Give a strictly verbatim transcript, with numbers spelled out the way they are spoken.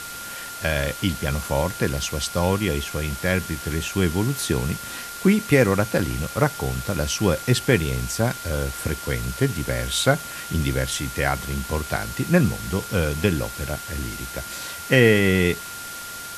Eh, il pianoforte, la sua storia, i suoi interpreti, le sue evoluzioni. Qui Piero Ratalino racconta la sua esperienza eh, frequente, diversa, in diversi teatri importanti nel mondo eh, dell'opera lirica. E